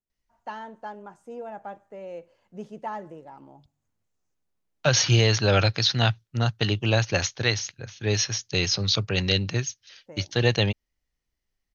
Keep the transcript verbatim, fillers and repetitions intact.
tan, tan masivo en la parte digital, digamos. Así es, la verdad que es una, unas películas, las tres, las tres este, son sorprendentes. La Sí. historia también